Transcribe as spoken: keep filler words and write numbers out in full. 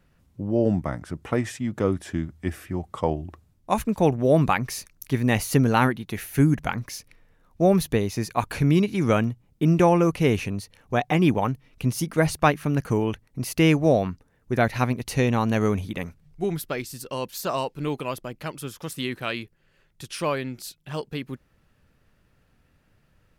Warm banks, a place you go to if you're cold. Often called warm banks, given their similarity to food banks, warm spaces are community-run indoor locations where anyone can seek respite from the cold and stay warm without having to turn on their own heating. Warm spaces are set up and organised by councils across the U K to try and help people